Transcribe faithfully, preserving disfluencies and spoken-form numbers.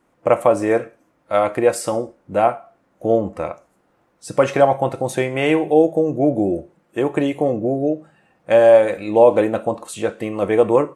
para fazer a criação da conta. Você pode criar uma conta com seu e-mail ou com o Google. Eu criei com o Google, é, logo ali na conta que você já tem no navegador,